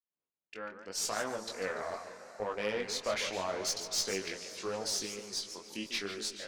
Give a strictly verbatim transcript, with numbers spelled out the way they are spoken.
During the silent era, Ornate specialized in staging thrill scenes for features